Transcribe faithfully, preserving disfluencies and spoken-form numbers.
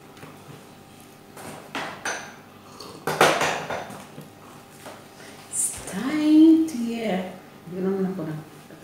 It's tight here. Gano'n na ko na.